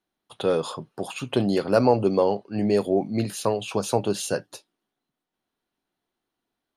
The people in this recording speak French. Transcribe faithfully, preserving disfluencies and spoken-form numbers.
Rapporteur pour soutenir l'amendement numéro mille cent soixante-sept.